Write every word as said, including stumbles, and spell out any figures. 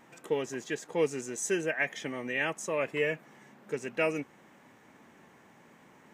causes just causes a scissor action on the outside here, because it doesn't